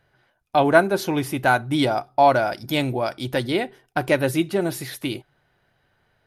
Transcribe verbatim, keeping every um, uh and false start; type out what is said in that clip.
Hauran de sol·licitar dia, hora, llengua i taller a què desitgen assistir.